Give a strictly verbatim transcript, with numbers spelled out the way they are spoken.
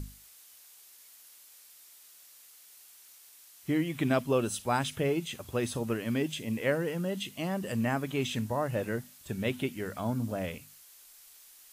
Here you can upload a splash page, a placeholder image, an error image, and a navigation bar header to make it your own way.